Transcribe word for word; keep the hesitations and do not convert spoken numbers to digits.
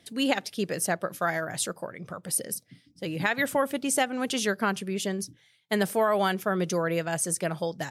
We have to keep it separate for I R S recording purposes. So you have your four fifty-seven, which is your contributions, and the four oh one for a majority of us is going to hold that